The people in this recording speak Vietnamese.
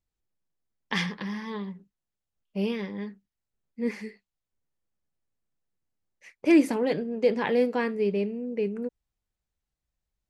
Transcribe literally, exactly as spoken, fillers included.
À, à, thế à? Thế thì sóng điện điện thoại liên quan gì đến đến